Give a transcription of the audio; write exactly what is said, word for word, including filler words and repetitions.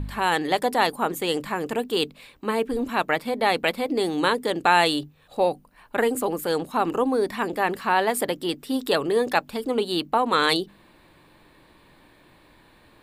ฐานและกระจายความเสี่ยงทางธุรกิจไม่ให้พึ่งพาประเทศใดประเทศหนึ่งมากเกินไป หกเร่งส่งเสริมความร่วมมือทางการค้าและเศรษฐกิจที่เกี่ยวเนื่องกับเทคโนโลยีเป้าหมาย